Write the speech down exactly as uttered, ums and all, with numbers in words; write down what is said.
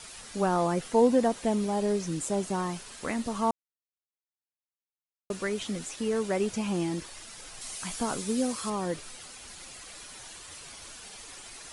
Well, I folded up them letters and says I, Grandpa Hall celebration is here ready to hand. I thought real hard.